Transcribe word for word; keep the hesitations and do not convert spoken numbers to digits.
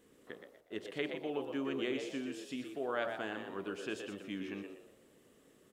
Okay. It's capable of doing Yaesu's C four F M or their System Fusion